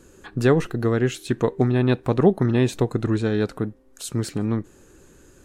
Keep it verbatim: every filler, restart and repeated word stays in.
девушка говорит, что типа у меня нет подруг, у меня есть только друзья. Я такой, в смысле, ну...